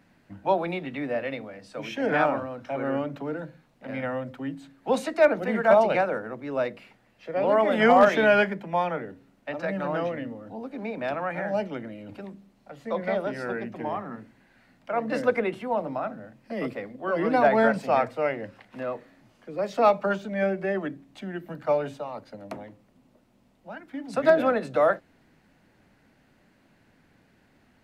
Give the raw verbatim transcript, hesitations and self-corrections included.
Well, we need to do that anyway, so we, we should have our own Twitter. Have our own Twitter? Yeah. I mean, our own tweets? We'll sit down and what figure it out together. It? It'll be like should I Laurel look at and you Hardy or should I look at the monitor? And I don't technology. Even know anymore. Well, look at me, man. I'm right here. I don't like looking at you. you can, I've seen okay, let's look at the today. monitor. But I'm okay. just looking at you on the monitor. Hey, okay, we're well, really you're not wearing socks, here. are you? No. Because I saw a person the other day with two different color socks, and I'm like, why do people Sometimes do that? when it's dark,